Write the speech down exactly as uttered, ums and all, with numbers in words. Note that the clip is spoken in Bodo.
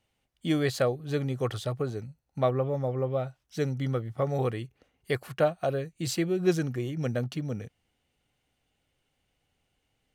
इउ एसआव जोंनि गथ'साफोरजों माब्लाबा-माब्लाबा जों बिमा-बिफा महरै एखुथा आरो इसेबो गोजोन गैयै मोन्दांथि मोनो।